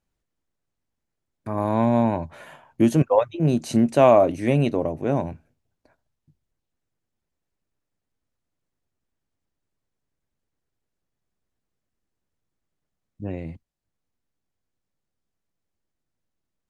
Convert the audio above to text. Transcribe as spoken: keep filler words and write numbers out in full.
아, 요즘 러닝이 진짜 유행이더라고요. 네.